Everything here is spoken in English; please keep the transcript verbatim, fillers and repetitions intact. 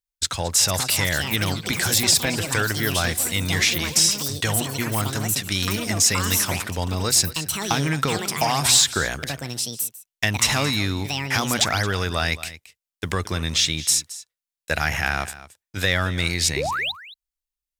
It's called self-care, you know, because you spend a third of your life in your sheets. Don't you want them to be insanely comfortable? Now listen, I'm going to go off script and tell you how much I really like the Brooklinen sheets that I have. They are amazing.